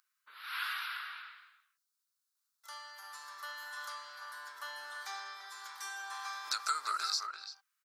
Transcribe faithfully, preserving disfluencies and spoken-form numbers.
The Berbers.